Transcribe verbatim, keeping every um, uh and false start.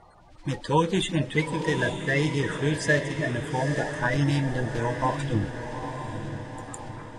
Methodisch entwickelte Laplace hier frühzeitig eine Form der teilnehmenden Beobachtung.